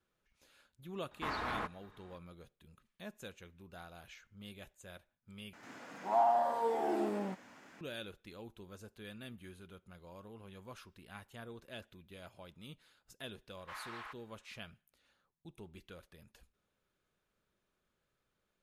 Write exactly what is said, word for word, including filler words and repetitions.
Gyula két-három autóval mögöttünk. Egyszer csak dudálás, még egyszer, még... Gyula előtti autóvezetője nem győződött meg arról, hogy a vasúti átjárót el tudja hagyni az előtte arra szólóktól, vagy sem. Utóbbi történt.